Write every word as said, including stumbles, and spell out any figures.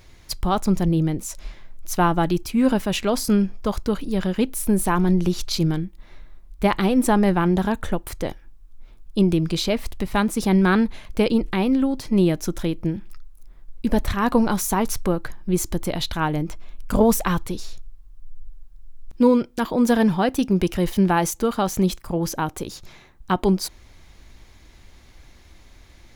Transportunternehmens. Zwar war die Türe verschlossen, doch durch ihre Ritzen sah man Licht schimmern. Der einsame Wanderer klopfte. In dem Geschäft befand sich ein Mann, der ihn einlud, näher zu treten. »Übertragung aus Salzburg«, wisperte er strahlend. »Großartig!« Nun, nach unseren heutigen Begriffen war es durchaus nicht großartig. Ab und